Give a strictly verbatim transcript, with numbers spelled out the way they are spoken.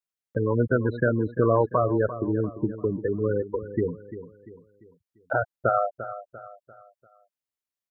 el momento en que se anunció la OPA había subido un cincuenta y nueve por ciento. Hasta